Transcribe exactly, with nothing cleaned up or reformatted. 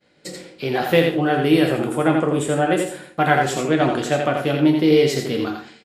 en hacer unas medidas, aunque fueran provisionales, para resolver, aunque sea parcialmente, ese tema.